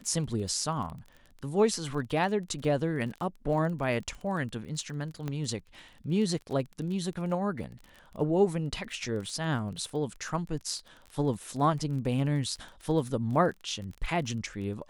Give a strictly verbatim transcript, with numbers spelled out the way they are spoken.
simply a song. The voices were gathered together and upborne by a torrent of instrumental music, music like the music of an organ, a woven texture of sounds, full of trumpets, full of flaunting banners, full of the march and pageantry of